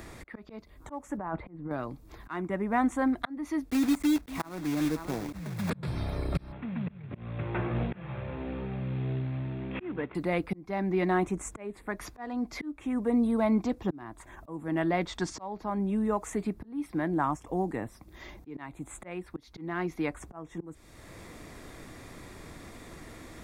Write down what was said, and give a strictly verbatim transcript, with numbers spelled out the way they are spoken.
Cricket talks about his role. I'm Debbie Ransom, and this is B B C Caribbean Report. Cuba today condemned the United States for expelling two Cuban U N diplomats over an alleged assault on New York City policemen last August. The United States, which denies the expulsion, was